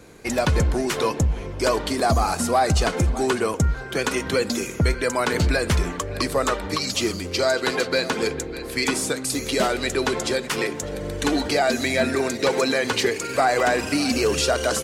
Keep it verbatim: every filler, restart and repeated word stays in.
Love the puto, yo, killer boss, white chappy, culo. twenty twenty, make the money plenty. If I'm not P J, me driving the Bentley. Feel the sexy girl, me do it gently. Two girl, me alone, double entry. Viral video, shot a